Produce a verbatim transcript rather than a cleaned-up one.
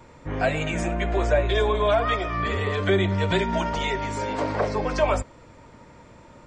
And it's in people's eyes. We were having a, a very a very good year this year. So